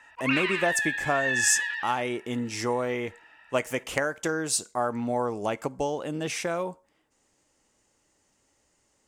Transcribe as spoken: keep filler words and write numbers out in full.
And maybe that's because I enjoy, like, the characters are more likable in this show.